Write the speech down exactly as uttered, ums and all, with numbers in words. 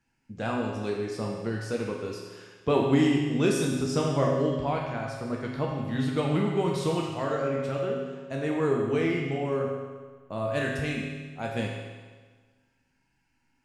downloads lately, so I'm very excited about this. But we listened to some of our old podcasts from like a couple of years ago, and we were going so much harder at each other, and they were way more uh, entertaining, I think.